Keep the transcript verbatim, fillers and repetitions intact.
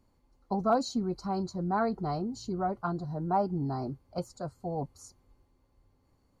Although she retained her married name, she wrote under her maiden name, Esther Forbes.